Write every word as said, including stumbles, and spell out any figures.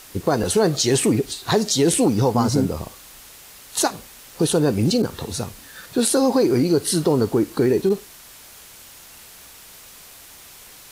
一贯的，虽然结束以后还是结束以后发生的哈，账会算在民进党头上，就是社会会有一个自动的归归类，就是